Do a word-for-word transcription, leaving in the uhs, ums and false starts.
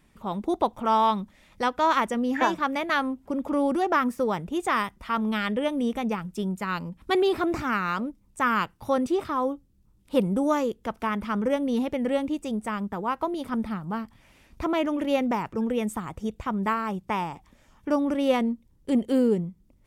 ของผู้ปกครองแล้วก็อาจจะมีให้คำแนะนำคุณครูด้วยบางส่วนที่จะทำงานเรื่องนี้กันอย่างจริงจังมันมีคำถามจากคนที่เขาเห็นด้วยกับการทำเรื่องนี้ให้เป็นเรื่องที่จริงจังแต่ว่าก็มีคำถามว่าทำไมโรงเรียนแบบโรงเรียนสาธิตทำได้แต่โรงเรียนอื่น